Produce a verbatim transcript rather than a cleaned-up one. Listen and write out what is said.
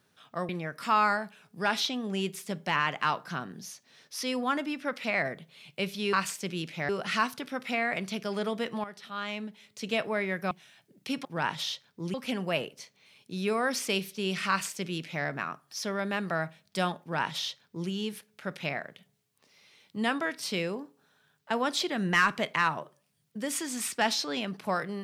or in your car, rushing leads to bad outcomes. So you want to be prepared. If you have to be prepared, you have to prepare and take a little bit more time to get where you're going. People rush. People can wait. Your safety has to be paramount. So remember, don't rush. Leave prepared. Number two, I want you to map it out. This is especially important